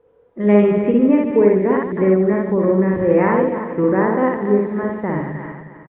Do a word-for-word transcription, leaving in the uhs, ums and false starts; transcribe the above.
La insignia cuelga de una corona real dorada y esmaltada.